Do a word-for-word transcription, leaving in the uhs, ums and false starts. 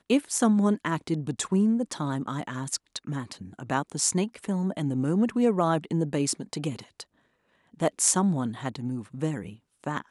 If someone acted between the time I asked Manton about the snake film and the moment we arrived in the basement to get it, that someone had to move very fast.